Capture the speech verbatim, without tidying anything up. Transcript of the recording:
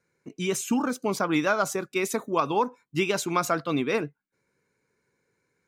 y es su responsabilidad hacer que ese jugador llegue a su más alto nivel.